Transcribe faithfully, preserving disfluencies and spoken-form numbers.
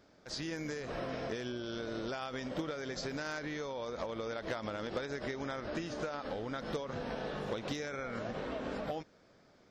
Asciende el, la aventura del escenario o, o lo de la cámara. Me parece que un artista o un actor, cualquier hombre